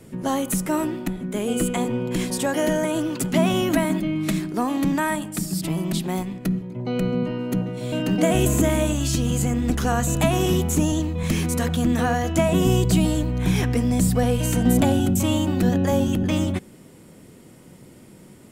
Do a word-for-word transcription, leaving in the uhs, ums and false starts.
Lights gone, days end, struggling to pay rent, long nights, strange men. They say she's in the class A team, stuck in her daydream. Been this way since eighteen, but lately